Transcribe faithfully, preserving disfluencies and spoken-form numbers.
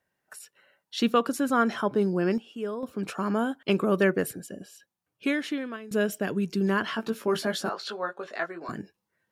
She focuses on helping women heal from trauma and grow their businesses. Here she reminds us that we do not have to force ourselves to work with everyone.